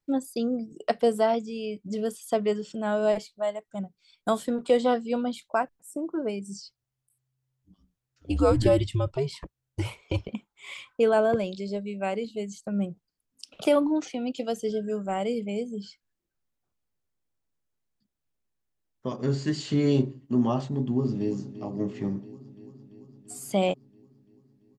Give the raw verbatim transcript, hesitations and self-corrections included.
assim, apesar de, de você saber do final, eu acho que vale a pena. É um filme que eu já vi umas quatro, cinco vezes. Igual Diário de uma Paixão. E La La Land, eu já vi várias vezes também. Tem algum filme que você já viu várias vezes? Ó, eu assisti no máximo duas vezes algum filme. Sério?